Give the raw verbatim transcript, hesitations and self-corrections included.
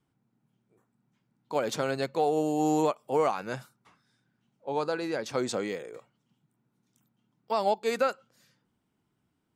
過嚟唱兩隻歌好難咩？我覺得呢啲係吹水嘢嚟㗎。哇！我記得